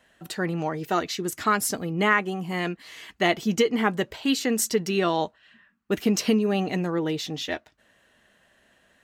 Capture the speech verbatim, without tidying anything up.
her anymore. He felt like she was constantly nagging him, that he didn't have the patience to deal with continuing in the relationship.